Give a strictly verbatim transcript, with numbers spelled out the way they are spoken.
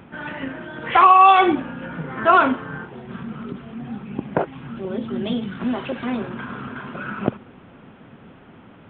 Darn! Darn! Well, listen to me. I'm not your friend.